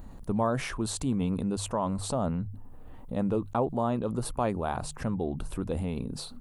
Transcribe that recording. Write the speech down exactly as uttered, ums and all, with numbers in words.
The marsh was steaming in the strong sun, and the outline of the spyglass trembled through the haze.